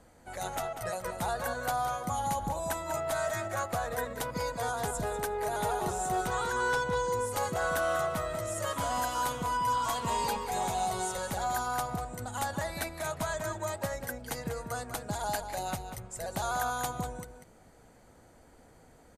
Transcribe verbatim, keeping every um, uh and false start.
Dan Allah Abubakar ka bar ni ina son ka. Salamun salamun salamun alaika, salamun alaika gwargwadon girman naka. Salamun